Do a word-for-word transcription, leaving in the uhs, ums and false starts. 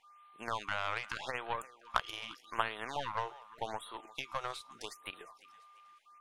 Nombra a Rita Hayworth y Marilyn Monroe como sus íconos de estilo.